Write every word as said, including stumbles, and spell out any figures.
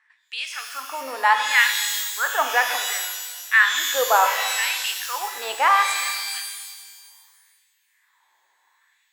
बे सावथुनखौ नुनानै आं जोबोद रंजाखांदों। आं गोबावनिफ्राय बेखौ नेगासिनो